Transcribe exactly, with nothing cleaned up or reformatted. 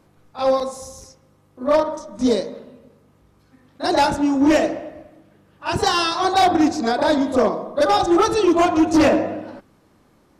I was rocked there. Then they asked me where. I said, ah, under bridge now, that U-turn. They asked me, what did you go do there?